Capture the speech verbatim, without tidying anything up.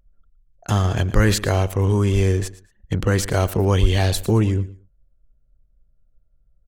Uh, embrace God for who He is. Embrace God for what He has for you.